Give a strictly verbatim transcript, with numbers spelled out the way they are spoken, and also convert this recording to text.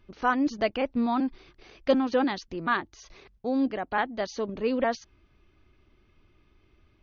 fans d'aquest món que no són estimats. Un grapat de somriures